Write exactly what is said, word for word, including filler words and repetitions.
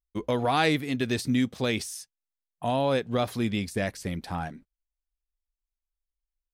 arrive into this new place all at roughly the exact same time.